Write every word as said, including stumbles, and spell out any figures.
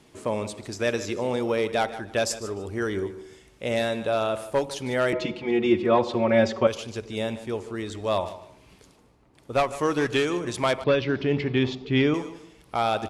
phones because that is the only way Doctor Dessler will hear you. And uh, folks from the R I T community, if you also want to ask questions at the end, feel free as well. Without further ado, it is my pleasure to introduce to you uh, the